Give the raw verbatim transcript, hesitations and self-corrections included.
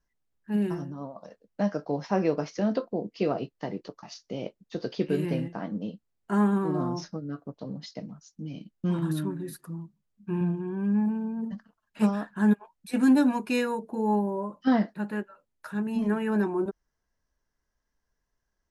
あのなんかこう作業が必要なとこ木は行ったりとかしてちょっと気分転換に、えーあうん、そんなこともしてますね。うあ、ん、そうですか。うーん。なんかえ、ああの、自分で模型をこう、はい、例えば紙のようなもの